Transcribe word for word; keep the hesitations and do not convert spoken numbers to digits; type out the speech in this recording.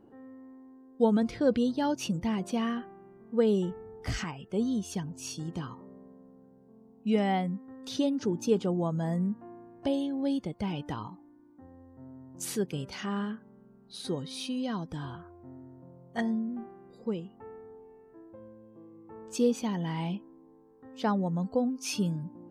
我们特别邀请大家为凯的意向祈祷，愿天主借着我们卑微的代祷，赐给他所需要的恩惠。接下来，让我们恭请